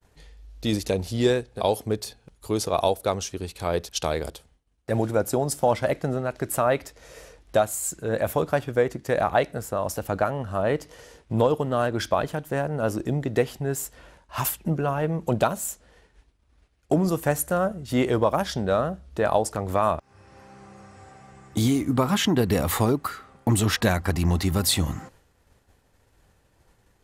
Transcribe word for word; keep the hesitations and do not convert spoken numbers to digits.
die sich dann hier auch mit größerer Aufgabenschwierigkeit steigert. Der Motivationsforscher Atkinson hat gezeigt, dass äh, erfolgreich bewältigte Ereignisse aus der Vergangenheit neuronal gespeichert werden, also im Gedächtnis haften bleiben, und das umso fester, je überraschender der Ausgang war. Je überraschender der Erfolg, umso stärker die Motivation.